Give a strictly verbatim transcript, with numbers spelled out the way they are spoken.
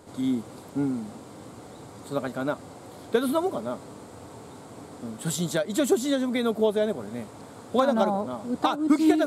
き、うん、そんな感じかな。だってそんなもんかな。うん、初心者、一応初心者向けの講座やね、これね。他なんかあるかな。あ、吹き方